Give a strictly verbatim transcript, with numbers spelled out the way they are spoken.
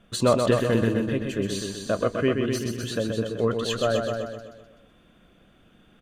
was not different than the pictures that were previously presented or described.